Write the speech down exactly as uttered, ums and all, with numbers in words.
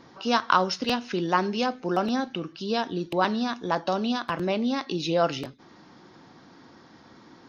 Eslovàquia, Àustria, Finlàndia, Polònia, Turquia, Lituània, Letònia, Armènia i Geòrgia.